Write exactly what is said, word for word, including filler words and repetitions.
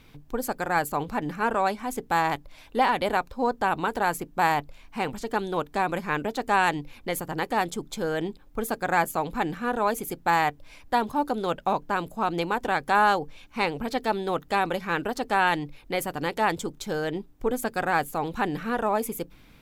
พุทธศักราช สองพันห้าร้อยห้าสิบแปด และอาจได้รับโทษตามมาตรา สิบแปด แห่งพระราชกำหนดการบริหารราชการในสถานการณ์ฉุกเฉิน พุทธศักราช สองพันห้าร้อยสี่สิบแปด ตามข้อกำหนดออกตามความในมาตรา เก้า แห่งพระราชกำหนดการบริหารราชการในสถานการณ์ฉุกเฉิน พุทธศักราช สองพันห้าร้อยสี่สิบ